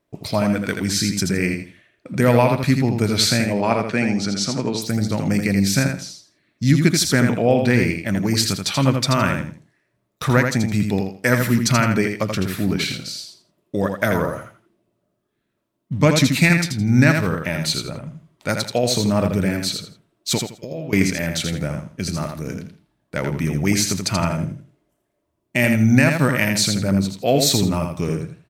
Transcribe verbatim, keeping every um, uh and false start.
climate that we see today, there are a lot of people that are saying a lot of things, and some of those things don't make any sense. You could spend all day and waste a ton of time correcting people every time they utter foolishness or error. But you can't never answer them. That's also not a good answer. So always answering them is not good. That would be a waste of time. And never answering them is also not good,